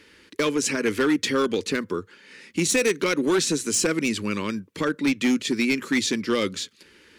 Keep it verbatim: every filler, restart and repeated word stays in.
Elvis had a very terrible temper. He said it got worse as the seventies went on, partly due to the increase in drugs.